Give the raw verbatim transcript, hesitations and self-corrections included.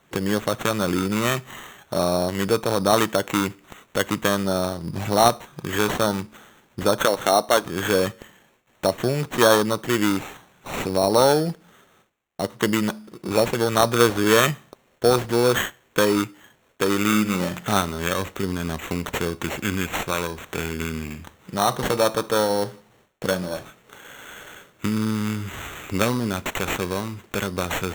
tie myofasciálne línie, uh, mi do toho dali taký, taký ten uh, vhľad, že som začal chápať, že tá funkcia jednotlivých svalov ako keby za sebou nadväzuje pozdĺž tej, tej línie. Áno, je ovplyvnená funkciou tých iných svalov v tej línii. No ako sa dá toto trénovať? Hmm, veľmi nadčasovo, treba sa